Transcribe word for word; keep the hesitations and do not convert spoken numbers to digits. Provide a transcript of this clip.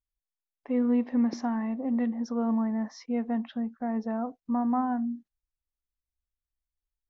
They leave him aside, and in his loneliness he eventually cries out, "Maman!"